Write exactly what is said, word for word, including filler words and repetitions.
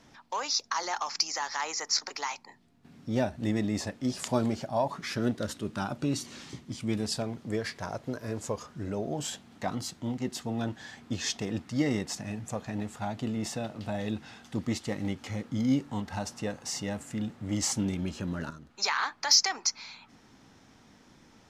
euch alle auf dieser Reise zu begleiten. Ja, liebe Lisa, ich freue mich auch. Schön, dass du da bist. Ich würde sagen, wir starten einfach los, ganz ungezwungen. Ich stelle dir jetzt einfach eine Frage, Lisa, weil du bist ja eine K I und hast ja sehr viel Wissen, nehme ich einmal an. Ja, das stimmt.